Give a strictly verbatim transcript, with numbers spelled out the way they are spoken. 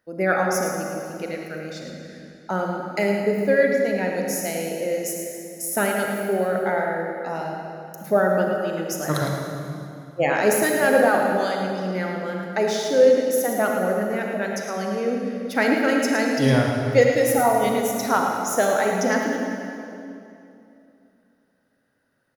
There also people can get information. Um, and the third thing I would say is sign up for our, uh, for our monthly newsletter. Okay. Yeah, I send out about one email a month. I should send out more than that, but I'm telling you, trying to find time to Yeah. fit this all in is tough. So I definitely